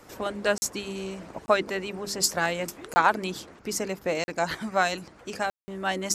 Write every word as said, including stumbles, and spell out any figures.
von dass die heute die Busse streiken. Gar nicht. Ein bisschen verärgert, weil ich habe meine